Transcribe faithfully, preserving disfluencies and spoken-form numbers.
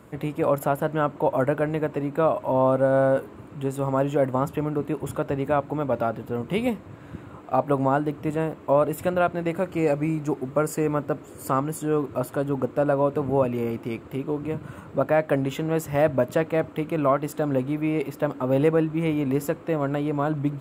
ठीक है। और साथ साथ में आपको ऑर्डर करने का तरीका और जो हमारी जो एडवांस पेमेंट होती है उसका तरीका आपको मैं बता देता हूँ, ठीक है। आप लोग माल देखते जाएं। और इसके अंदर आपने देखा कि अभी जो ऊपर से मतलब सामने से जो उसका जो गत्ता लगा होता है वो वाली आई थी एक, ठीक हो गया। बकाया कंडीशन वाइज है बच्चा कैप, ठीक है। लॉट इस टाइम लगी हुई है, इस टाइम अवेलेबल भी है, ये ले सकते हैं, वरना ये माल बिक